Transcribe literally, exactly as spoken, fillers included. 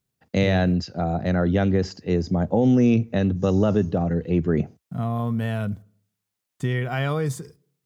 And uh, and our youngest is my only and beloved daughter, Avery. Oh, man. Dude, I always